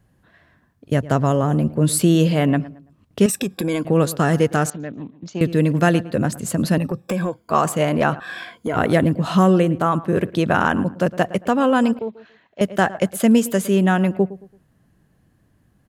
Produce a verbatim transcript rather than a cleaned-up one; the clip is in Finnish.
Ja tavallaan niin kuin siihen keskittyminen kuulostaa heti taas, siirtyy niin kuin välittömästi semmoiseen niin kuin tehokkaaseen ja, ja, ja niin kuin hallintaan pyrkivään, mutta että, että tavallaan niin kuin, että, että se mistä siinä on niin kuin